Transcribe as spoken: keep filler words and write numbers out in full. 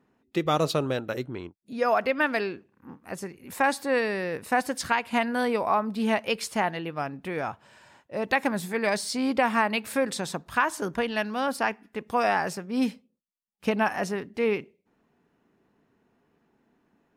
det var der så en mand, der ikke mente. Jo, og det man vel... Altså, første, første træk handlede jo om de her eksterne leverandører. Øh, der kan man selvfølgelig også sige, der har han ikke følt sig så presset på en eller anden måde, og sagt, det prøver jeg, altså vi kender, altså det...